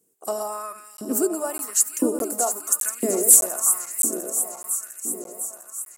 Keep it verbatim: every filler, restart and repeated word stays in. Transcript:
А, вы говорили, что когда вы поздравляете